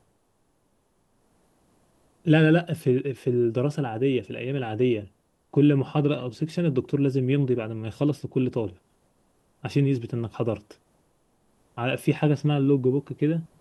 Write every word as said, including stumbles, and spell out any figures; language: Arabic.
لا لا لا، في في الدراسة العادية، في الأيام العادية، كل محاضرة أو سيكشن الدكتور لازم يمضي بعد ما يخلص لكل طالب عشان يثبت إنك حضرت. على- في حاجة اسمها اللوج بوك كده.